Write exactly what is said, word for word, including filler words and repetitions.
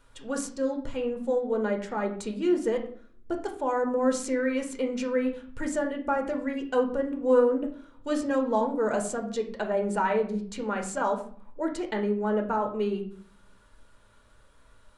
was still painful when I tried to use it, but the far more serious injury presented by the reopened wound was no longer a subject of anxiety to myself or to anyone about me.